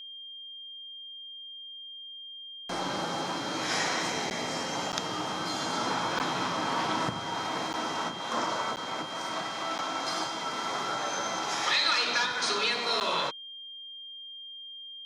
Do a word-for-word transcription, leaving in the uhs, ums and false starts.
Bueno, ahí están subiendo